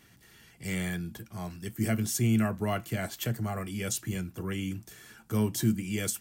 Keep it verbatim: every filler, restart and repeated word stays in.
And um, if you haven't seen our broadcast, check them out on E S P N three. Go to the E S